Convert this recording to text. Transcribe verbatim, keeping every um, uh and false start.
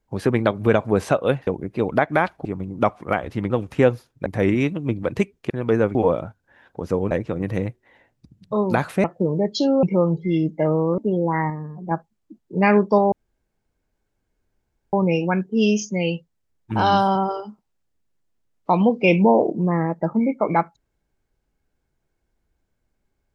Hồi xưa mình đọc vừa đọc vừa sợ ấy, kiểu cái kiểu đác đác của kiểu mình đọc lại thì mình lồng thiêng, mình thấy mình vẫn thích, nhưng bây giờ của của dấu đấy kiểu như thế, Ừ, đác phết. đọc thử được chứ. Thường thì tớ thì là đọc Naruto này, One Piece này. Ờ, Ừ. có một cái bộ mà tớ không biết cậu đọc